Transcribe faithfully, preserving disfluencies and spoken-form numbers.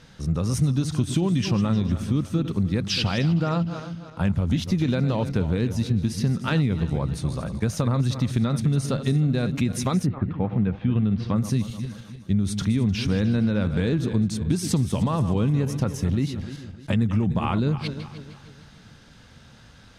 Das ist eine Diskussion, die schon lange geführt wird und jetzt scheinen da ein paar wichtige Länder auf der Welt sich ein bisschen einiger geworden zu sein. Gestern haben sich die FinanzministerInnen der G zwanzig getroffen, der führenden zwanzig Industrie- und Schwellenländer der Welt, und bis zum Sommer wollen jetzt tatsächlich eine globale